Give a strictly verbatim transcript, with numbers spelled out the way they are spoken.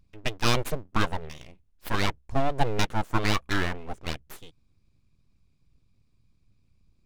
It began to bother me, so I pulled the metal from my arm with my teeth.